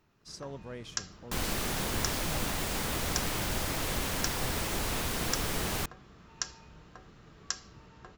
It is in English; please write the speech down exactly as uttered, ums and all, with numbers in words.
celebration. Or